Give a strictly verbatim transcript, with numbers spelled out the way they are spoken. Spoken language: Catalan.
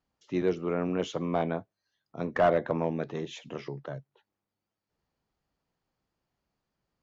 bastides durant una setmana, encara que amb el mateix resultat.